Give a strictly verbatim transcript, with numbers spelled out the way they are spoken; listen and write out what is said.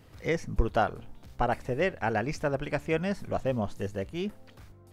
es brutal. Para acceder a la lista de aplicaciones lo hacemos desde aquí